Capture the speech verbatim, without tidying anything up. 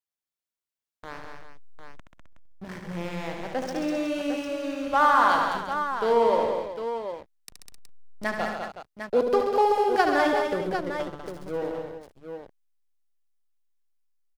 まあね、私はきっとなんか男がないって思ってたんですよ。